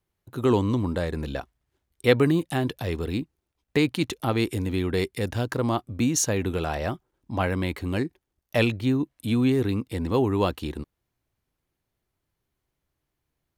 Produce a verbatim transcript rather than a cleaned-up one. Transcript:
ക്കുകളൊന്നുമുണ്ടായിരുന്നില്ല. Ebony and Ivory, take it away എന്നിവയുടെ യഥാക്രമ B സൈഡുകളായ മഴമേഘങ്ങൾ, L give you A ring എന്നിവ ഒഴിവാക്കിയിരുന്നു.